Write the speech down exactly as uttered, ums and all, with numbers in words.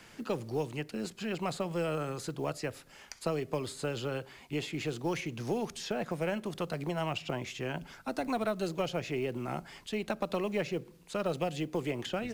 Tylko w Głownie to jest przecież masowa sytuacja w całej Polsce, że jeśli się zgłosi dwóch, trzech oferentów, to ta gmina ma szczęście, a tak naprawdę zgłasza się jedna, czyli ta patologia się coraz bardziej powiększa.